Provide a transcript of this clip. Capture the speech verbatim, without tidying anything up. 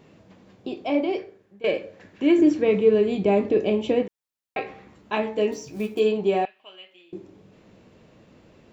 It added that this is regularly done to ensure that strike items retain their quality.